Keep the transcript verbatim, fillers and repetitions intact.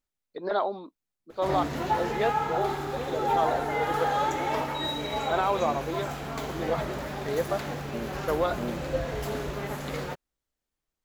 ان انا اقوم مطلع فلوس ازيد واقوم انا عاوز عربيه تكون لوحدي مكيفه سواق